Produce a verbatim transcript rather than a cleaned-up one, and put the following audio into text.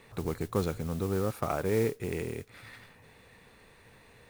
qualche cosa che non doveva fare e